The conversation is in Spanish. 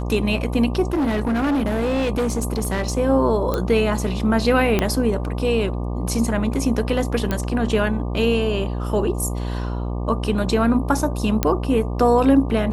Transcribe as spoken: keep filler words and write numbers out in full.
tiene, tiene que tener alguna manera de, de desestresarse o de hacer más llevadera su vida, porque sinceramente siento que las personas que no llevan eh, hobbies o que no llevan un pasatiempo, que todo lo emplean